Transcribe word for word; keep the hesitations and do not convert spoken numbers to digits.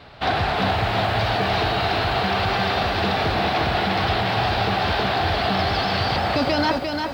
Campeonato, campeonato.